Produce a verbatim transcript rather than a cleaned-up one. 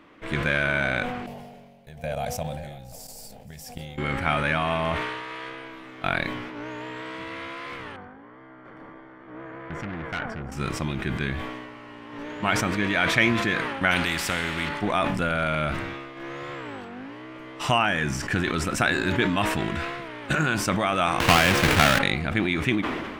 if they're if they're like someone who's risky with how they are, like there's so many factors that someone could do. Right, sounds good. Yeah, I changed it, Randy, so we brought up the highs because it was, it was a bit muffled. So I brought out the highs for clarity. I think we I think we